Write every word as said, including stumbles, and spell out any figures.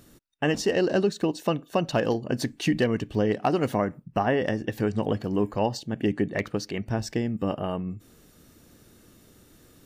And it's it, it looks cool. It's a fun, fun title. It's a cute demo to play. I don't know if I would buy it if it was not like a low cost. It might be a good Xbox Game Pass game, but um,